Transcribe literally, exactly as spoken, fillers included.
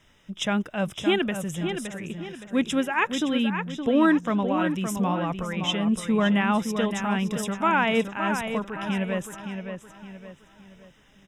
chunk of cannabis's industry, which was actually born from a lot of these small operations who are now still trying to survive as corporate cannabis